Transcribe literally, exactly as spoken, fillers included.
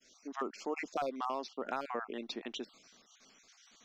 Convert forty-five miles per hour into inches.